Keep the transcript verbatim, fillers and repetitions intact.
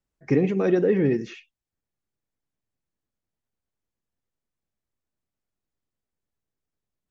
Grande maioria das vezes.